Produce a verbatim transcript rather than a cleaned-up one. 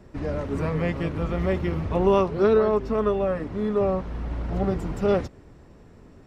Does that make it, does it make it a lot better? I'm trying to like, you know, I wanted to touch.